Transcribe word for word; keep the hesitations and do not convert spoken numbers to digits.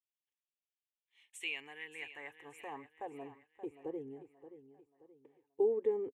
Senare letade jag efter en stämpel men hittade ingen. Orden